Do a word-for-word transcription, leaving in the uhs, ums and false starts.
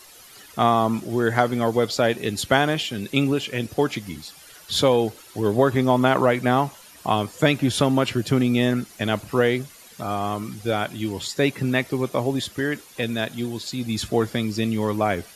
Um, we're having our website in Spanish and English and Portuguese. So we're working on that right now. Um, thank you so much for tuning in, and I pray um, that you will stay connected with the Holy Spirit and that you will see these four things in your life.